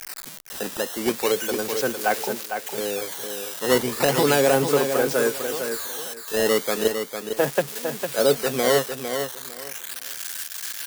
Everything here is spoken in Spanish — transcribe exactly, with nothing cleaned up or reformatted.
El platillo por excelencia es el taco. Eh, eh, una gran sorpresa de eso. Pero también, claro que no, no.